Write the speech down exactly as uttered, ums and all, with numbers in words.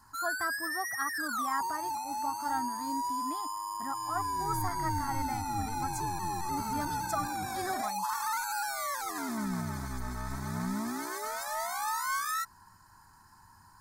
सफलतापूर्वक आफ्नो व्यापारिक उपकरण ऋण तिर्ने र अर्को शाखा कार्यालय खोलेपछि उद्यमी चम्किलो भइन्।